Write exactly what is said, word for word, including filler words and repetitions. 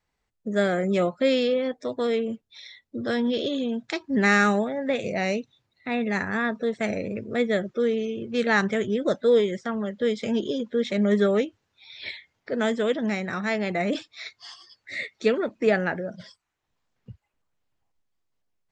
Giờ nhiều khi tôi tôi nghĩ cách nào ấy để ấy, hay là tôi phải bây giờ tôi đi làm theo ý của tôi xong rồi tôi sẽ nghĩ tôi sẽ nói dối, cứ nói dối được ngày nào hay ngày đấy, kiếm được tiền là được.